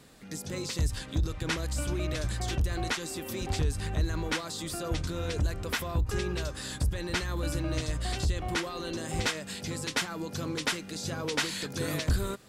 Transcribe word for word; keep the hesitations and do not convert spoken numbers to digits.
This patience, you looking much sweeter. Strip down to just your features, and I'ma wash you so good like the fall cleanup. Spending hours in there, shampoo all in her hair. Here's a towel, come and take a shower with the bear.